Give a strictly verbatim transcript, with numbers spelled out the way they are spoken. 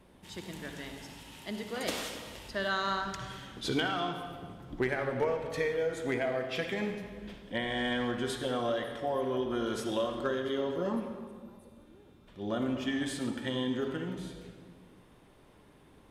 chicken drippings, and deglaze. Ta-da! So now we have our boiled potatoes, we have our chicken, and we're just gonna like pour a little bit of this love gravy over them. The lemon juice and the pan drippings.